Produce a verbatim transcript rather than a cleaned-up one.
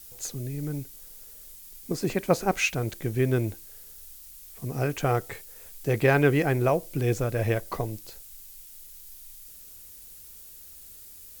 zu nehmen, muss ich etwas Abstand gewinnen vom Alltag, der gerne wie ein Laubbläser daherkommt.